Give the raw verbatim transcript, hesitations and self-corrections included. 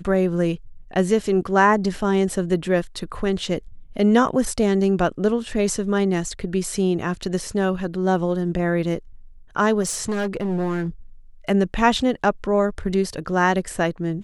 bravely, as if in glad defiance of the drift to quench it, and notwithstanding but little trace of my nest could be seen after the snow had leveled and buried it. I was snug and warm, and the passionate uproar produced a glad excitement.